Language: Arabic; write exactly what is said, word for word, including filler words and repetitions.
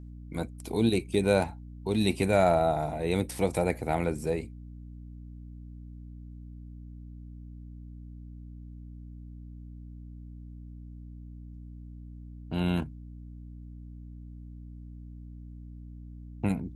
ما تقول لي كده، قول لي كده. ايام الطفوله بتاعتك كانت عامله ازاي؟ امم